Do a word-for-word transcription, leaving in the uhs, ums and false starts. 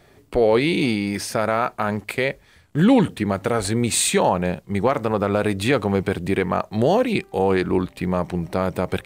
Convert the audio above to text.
Poi sarà anche l'ultima trasmissione. Mi guardano dalla regia come per dire: ma muori o è l'ultima puntata? Perché